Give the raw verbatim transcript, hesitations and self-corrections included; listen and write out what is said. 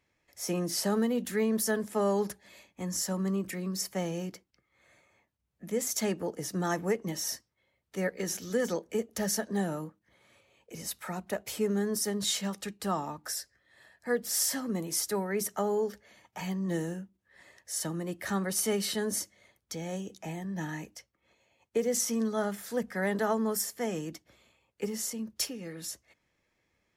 seen so many dreams unfold and so many dreams fade. This table is my witness. There is little it doesn't know. It has propped up humans and sheltered dogs, heard so many stories old and new, so many conversations day and night. It has seen love flicker and almost fade. It has seen tears